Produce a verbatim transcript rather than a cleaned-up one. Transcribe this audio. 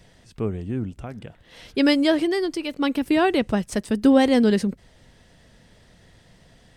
börja jultagga. Ja, men jag kan ändå tycka att man kan få göra det på ett sätt, för då är det ändå liksom